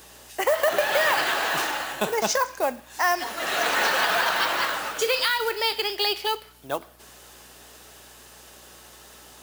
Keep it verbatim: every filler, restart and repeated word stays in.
With a shotgun. Um, do you think I would make it in Glee Club? Nope.